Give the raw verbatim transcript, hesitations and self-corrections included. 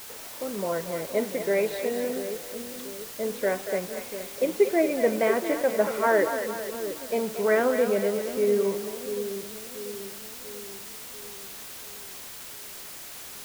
One more here. Integration. Interesting. Integrating the magic of the heart and grounding it into